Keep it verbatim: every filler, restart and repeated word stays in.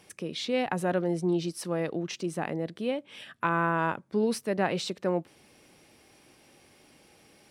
a zároveň znížiť svoje účty za energie. A plus teda ešte k tomu